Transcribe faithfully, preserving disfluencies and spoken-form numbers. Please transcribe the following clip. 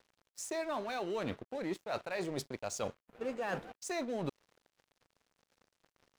Você não é o único, por isso foi atrás de uma explicação. Obrigado. Segundo,